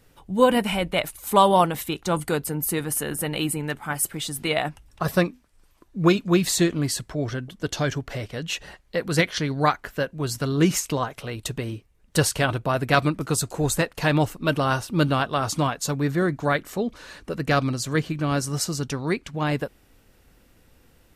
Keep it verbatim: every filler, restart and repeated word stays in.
would have had that flow-on effect of goods and services and easing the price pressures there? I think we, we've certainly supported the total package. It was actually R U C that was the least likely to be discounted by the government because, of course, that came off at mid last, midnight last night. So we're very grateful that the government has recognised this is a direct way that